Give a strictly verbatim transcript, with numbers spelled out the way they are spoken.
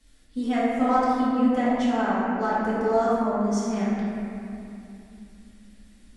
He had thought he knew that child like the glove on his hand.